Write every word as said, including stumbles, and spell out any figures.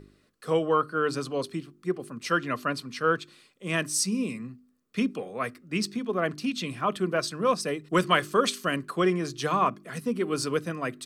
co-workers as well as pe- people from church, you know, friends from church, and seeing people, like these people that I'm teaching how to invest in real estate, with my first friend quitting his job. I think it was within like